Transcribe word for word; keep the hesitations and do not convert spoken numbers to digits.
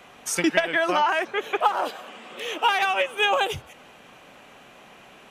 Yeah, you're live. Oh, I always knew it.